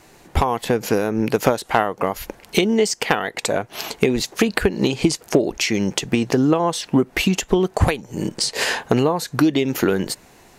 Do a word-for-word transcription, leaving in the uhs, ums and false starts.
part of um, the first paragraph. In this character, it was frequently his fortune to be the last reputable acquaintance and last good influence